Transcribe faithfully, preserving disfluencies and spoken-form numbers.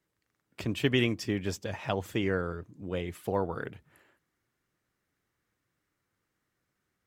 contributing to just a healthier way forward.